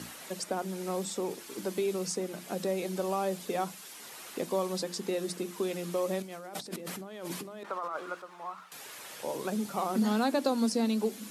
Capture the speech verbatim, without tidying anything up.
tänne noussut The Beatlesin A Day in the Life ja, ja kolmoseksi tietysti Queenin Bohemian Rhapsody, että noi, noi tavallaan yllätä mua ollenkaan. Ne on aika tommosia niinku